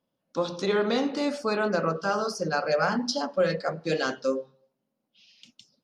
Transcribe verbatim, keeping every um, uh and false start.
Posteriormente fueron derrotados en la revancha por el campeonato.